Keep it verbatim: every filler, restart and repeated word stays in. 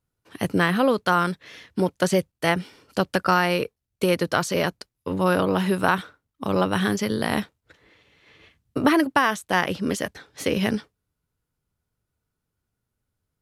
että näin halutaan, mutta sitten totta kai tietyt asiat voi olla hyvä olla vähän silleen, vähän niin kuin päästää ihmiset siihen